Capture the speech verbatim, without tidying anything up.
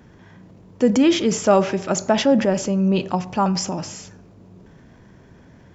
The dish is served with a special dressing made of plum sauce.